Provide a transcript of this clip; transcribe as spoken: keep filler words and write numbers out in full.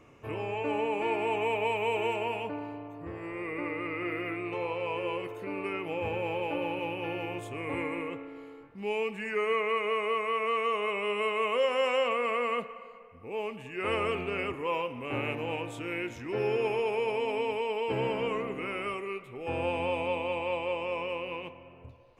Mon Dieu, mon Dieu, les ramène en séjour vers toi.